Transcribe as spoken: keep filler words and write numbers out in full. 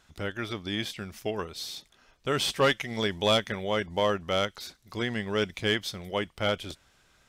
Peckers of the eastern forests. Their strikingly black and white barred backs, gleaming red capes and white patches